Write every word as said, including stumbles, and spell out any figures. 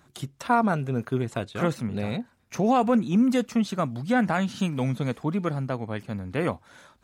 기타 만드는 그 회사죠. 그렇습니다. 네. 조합원 임재춘 씨가 무기한 단식 농성에 돌입을 한다고 밝혔는데요.